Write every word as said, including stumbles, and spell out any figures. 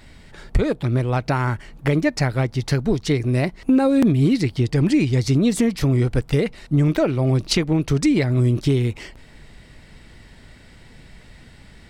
표현도 라다 간자타가지 적부제네 나의 미리기 점리 여진이선 중요부터 뇽더 롱 책봉 두지 양은지